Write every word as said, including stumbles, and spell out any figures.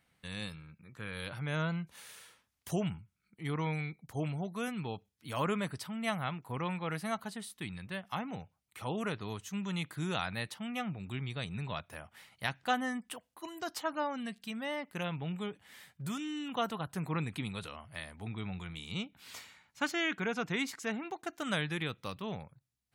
그 하면 봄 요런 봄 혹은 뭐 여름의 그 청량함 그런 거를 생각하실 수도 있는데 아이 뭐 겨울에도 충분히 그 안에 청량 몽글미가 있는 것 같아요. 약간은 조금 더 차가운 느낌의 그런 몽글 눈과도 같은 그런 느낌인 거죠. 예, 몽글몽글미. 사실 그래서 데이식스의 행복했던 날들이었다도